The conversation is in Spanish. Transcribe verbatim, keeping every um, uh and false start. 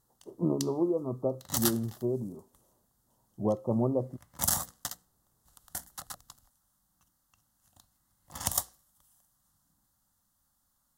Me lo voy a anotar y en serio. Guacamole aquí.